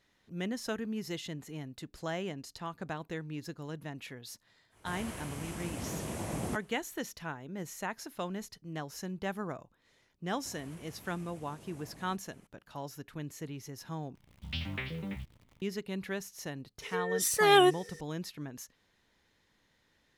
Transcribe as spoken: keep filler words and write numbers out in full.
Minnesota musicians in to play and talk about their musical adventures. I'm Emily Reese. Our guest this time is saxophonist Nelson Devereaux. Nelson is from Milwaukee, Wisconsin, but calls the Twin Cities his home. Music interests and talent playing multiple instruments.